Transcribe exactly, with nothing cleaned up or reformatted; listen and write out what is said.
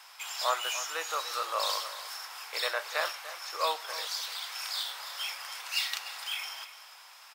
on the slit of the log in an attempt to open it.